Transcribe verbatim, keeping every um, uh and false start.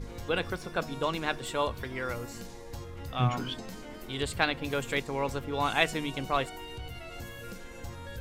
win a Crystal Cup, you don't even have to show up for Euros. Um, Interesting. You just kind of can go straight to Worlds if you want. I assume you can probably